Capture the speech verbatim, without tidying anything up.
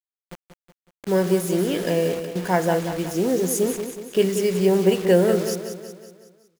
uma vizinha, é, um casal de vizinhos, assim, que eles viviam brigando.